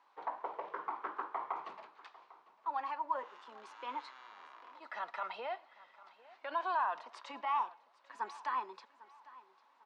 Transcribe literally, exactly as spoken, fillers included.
I want to have a word with you, Miss Bennett. You can't come here. You're not allowed. It's too bad, because I'm staying until...